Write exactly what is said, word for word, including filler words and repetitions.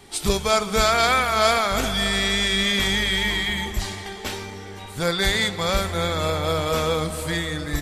στο βαρδάρι, θα λέει η μάνα φίλη.